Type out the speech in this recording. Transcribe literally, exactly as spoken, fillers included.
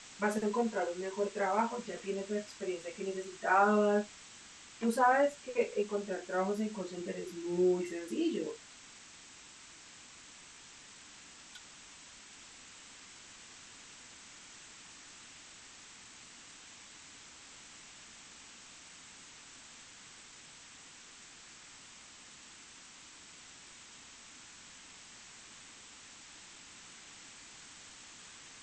vas a encontrar un mejor trabajo, ya tienes la experiencia que necesitabas. Tú sabes que encontrar trabajos en call center es muy sencillo.